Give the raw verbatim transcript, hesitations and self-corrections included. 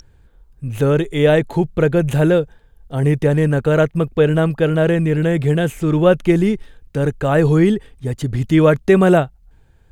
जर ए.आय. खूप प्रगत झालं आणि त्याने नकारात्मक परिणाम करणारे निर्णय घेण्यास सुरुवात केली तर काय होईल याची भीती वाटते मला.